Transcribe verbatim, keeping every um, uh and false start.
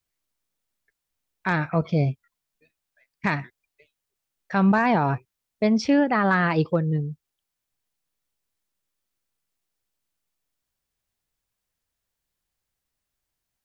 อ่าโอเคค่ะคำใบ้เหรอเป็นชื่อดาราอีกคนหนึ่ง